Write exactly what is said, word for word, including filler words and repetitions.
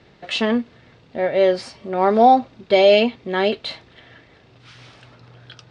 There is normal, day, night.